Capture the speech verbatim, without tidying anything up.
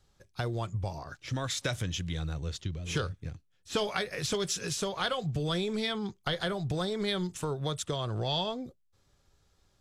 I want Barr. Shamar Stephen should be on that list too, by the sure. way. Yeah. So I so it's so I don't blame him. I, I don't blame him for what's gone wrong.